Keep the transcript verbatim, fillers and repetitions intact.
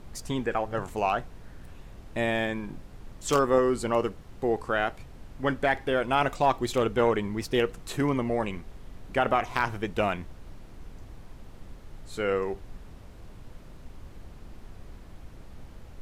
sixteen that I'll never fly, and servos and other bull crap. Went back there at nine o'clock. We started building. We stayed up to two in the morning. Got about half of it done. So